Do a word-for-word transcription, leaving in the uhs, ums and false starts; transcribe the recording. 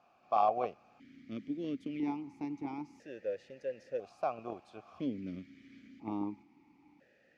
八位。呃，不过中央三加四的新政策上路之后呢，呃，